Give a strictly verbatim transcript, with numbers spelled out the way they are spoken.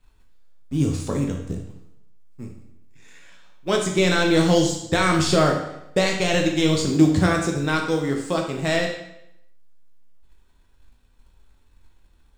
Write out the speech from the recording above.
Be afraid of them. Once again, I'm your host, Dom Sharp, back at it again with some new content to knock over your fucking head.